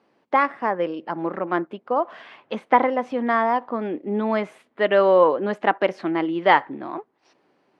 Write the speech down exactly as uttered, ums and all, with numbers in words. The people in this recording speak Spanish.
ventaja del amor romántico está relacionada con nuestro, nuestra personalidad, ¿no?